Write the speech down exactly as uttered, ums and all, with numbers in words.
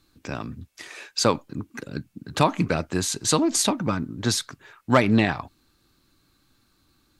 Um, so uh, talking about this, so let's talk about just right now.